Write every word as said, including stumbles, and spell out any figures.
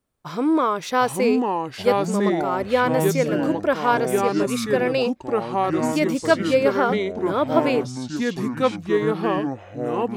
अहम् आशासे यत् मम कार्यानस्य लघुप्रहारस्य परिष्करणे अत्यधिकव्ययः न भवेत्।